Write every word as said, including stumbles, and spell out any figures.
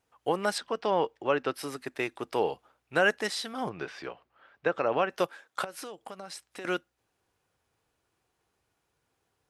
同じことを割と続けていくと、慣れてしまうんですよ。だから割と数をこなしてる